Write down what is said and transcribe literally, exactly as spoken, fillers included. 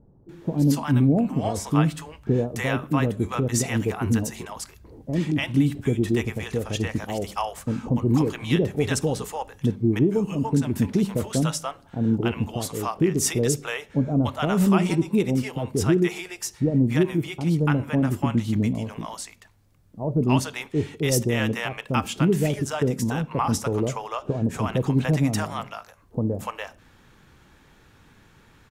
zu einem Nuancenreichtum, der weit über bisherige Ansätze hinausgeht. Endlich blüht der gewählte Verstärker richtig auf und komprimiert wie das große Vorbild, mit berührungsempfindlichen Fußtastern, einem großen Farb L C-Display und einer freihändigen Editierung zeigt der Helix, wie eine wirklich anwenderfreundliche Bedienung aussieht. Außerdem ist er der mit Abstand vielseitigste Master Controller für eine komplette Gitarrenanlage. Von der